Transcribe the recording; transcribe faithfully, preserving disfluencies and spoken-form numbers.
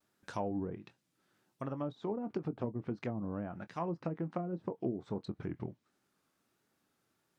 Cole Reed. One of the most sought-after photographers going around, Nicole has taken photos for all sorts of people.